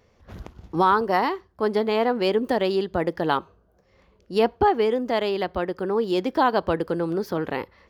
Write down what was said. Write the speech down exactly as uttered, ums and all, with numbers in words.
வாங்க கொஞ்ச நேரம் வெறும் தரையில் படுக்கலாம். எப்போ வெறும் தரையில் படுக்கணும், எதுக்காக படுக்கணும்னு சொல்கிறேன்.